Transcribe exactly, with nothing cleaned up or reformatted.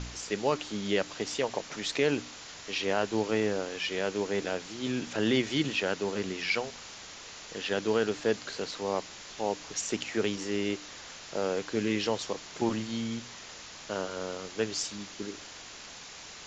c'est moi qui apprécie encore plus qu'elle. J'ai adoré, euh, j'ai adoré la ville, enfin les villes, j'ai adoré les gens, j'ai adoré le fait que ça soit propre, sécurisé, euh, que les gens soient polis, euh, même si que le-